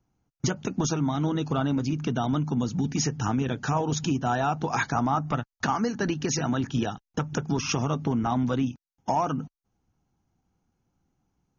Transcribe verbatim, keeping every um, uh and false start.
जब तक मुसलमानों ने कुरान मजीद के दामन को मजबूती से थामे रखा और उसकी हिदायत और अहकामात पर कामिल तरीके से अमल किया, तब तक वो शोहरत और नामवरी और